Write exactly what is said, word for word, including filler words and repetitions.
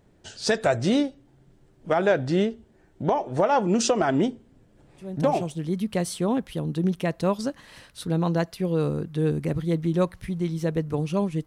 C'est-à-dire, on va leur dire, bon, voilà, nous sommes amis. En charge de l'éducation, et puis en deux mille quatorze, sous la mandature de Gabriel Billoc puis d'Elisabeth Bonjean, j'ai